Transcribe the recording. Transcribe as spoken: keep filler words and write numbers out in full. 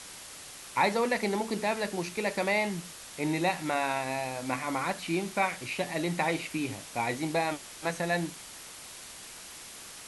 عايز اقول لك ان ممكن تقابلك مشكله كمان، ان لا ما ما ما عادش ينفع الشقه اللي انت عايش فيها، فعايزين بقى مثلا